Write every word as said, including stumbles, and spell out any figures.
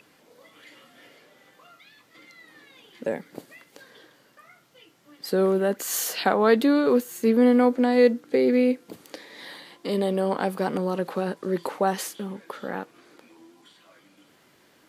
There. So that's how I do it with even an open-eyed baby. And I know I've gotten a lot of que requests. Oh crap.